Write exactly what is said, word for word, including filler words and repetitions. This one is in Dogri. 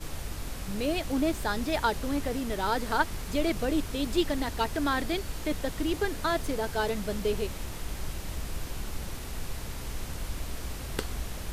में उ'नें सांझे आटोएं करी नराज हा जेह्ड़े बड़ी तेजी कन्नै कट्ट मारदे न ते तकरीबन हादसे दा कारण बनदे हे।